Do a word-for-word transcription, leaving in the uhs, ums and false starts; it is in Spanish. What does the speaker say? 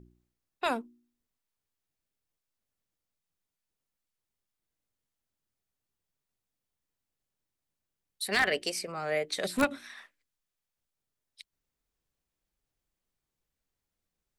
Ah, suena riquísimo, de hecho.